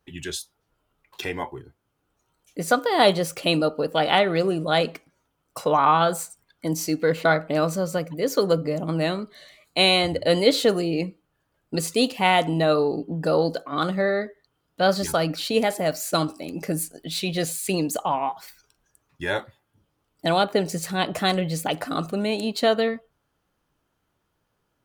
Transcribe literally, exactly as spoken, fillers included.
you just came up with? It's something I just came up with. Like, I really like claws and super sharp nails. I was like, this will look good on them. And initially, Mystique had no gold on her. But I was just yeah. like, she has to have something because she just seems off. Yeah. And I want them to t- kind of just like complement each other.